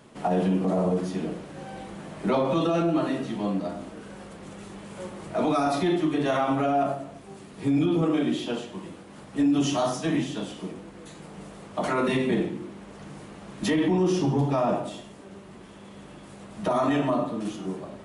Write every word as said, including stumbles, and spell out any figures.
আয়োজন করা হয়েছিল। রক্তদান মানে জীবনদান, এবং আজকের যুগে যারা আমরা হিন্দু ধর্মে বিশ্বাস করি, হিন্দু শাস্ত্রে বিশ্বাস করি, আপনারা দেখবেন যে কোনো শুভ কাজ দানের মাধ্যমে শুরু হয়।